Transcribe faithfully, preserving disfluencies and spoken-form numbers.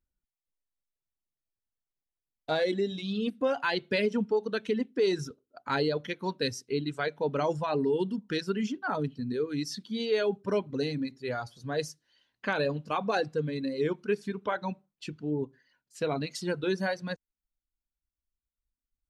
Aí ele limpa, aí perde um pouco daquele peso. Aí é o que acontece, ele vai cobrar o valor do peso original, entendeu? Isso que é o problema, entre aspas. Mas, cara, é um trabalho também, né? Eu prefiro pagar um, tipo, sei lá, nem que seja dois reais mais.